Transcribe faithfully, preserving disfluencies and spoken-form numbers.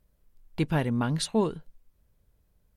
Departementsråd